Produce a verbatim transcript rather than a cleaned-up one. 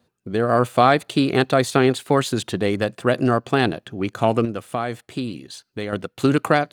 There are five key anti-science forces today that threaten our planet. We call them the five Ps. They are the plutocrats,